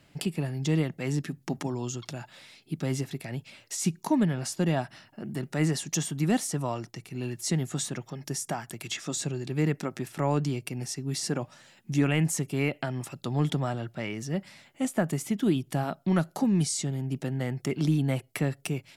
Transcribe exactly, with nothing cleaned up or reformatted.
anche che la Nigeria è il paese più popoloso tra i paesi africani, siccome nella storia del paese è successo diverse volte che le elezioni fossero contestate, che ci fossero delle vere e proprie frodi e che ne seguissero violenze che hanno fatto molto male al paese, è stata istituita una commissione indipendente, l'I N E C, che